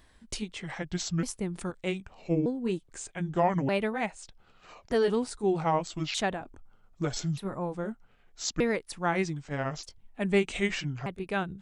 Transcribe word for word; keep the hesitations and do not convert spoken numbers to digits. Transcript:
Teacher had dismissed him for eight whole weeks and gone away to rest. The little schoolhouse was shut up. Lessons were over, spirits rising fast, and vacation had begun.